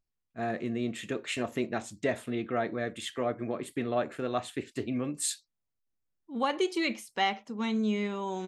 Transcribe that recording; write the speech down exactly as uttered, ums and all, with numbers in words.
uh, in the introduction. I think that's definitely a great way of describing what it's been like for the last fifteen months. What did you expect when you